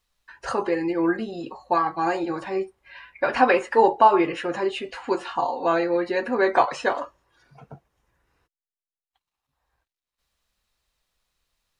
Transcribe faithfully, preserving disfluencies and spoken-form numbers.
特别的那种利益化，完了以后他就，然后他每次跟我抱怨的时候，他就去吐槽，完了以后我觉得特别搞笑。